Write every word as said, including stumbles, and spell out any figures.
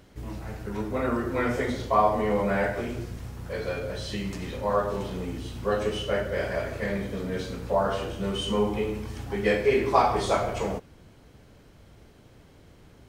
One of, the, one of the things that's bothered me automatically as I, I see these articles and these retrospect about how the county's doing this in the parks, there's no smoking, but yet eight o'clock they stop patrolling.